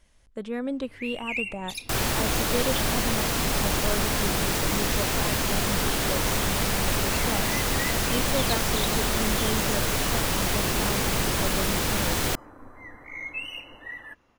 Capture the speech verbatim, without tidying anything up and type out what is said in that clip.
The German decree added that, as the British government had ordered the use of neutral flags on English ships in time of distress, neutral vessels would be in danger of destruction if found to be forbidden.